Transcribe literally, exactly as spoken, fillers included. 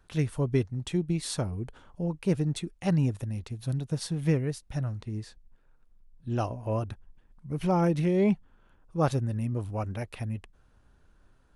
strictly forbidden to be sold or given to any of the natives under the severest penalties. "Lord," replied he, "what in the name of wonder can it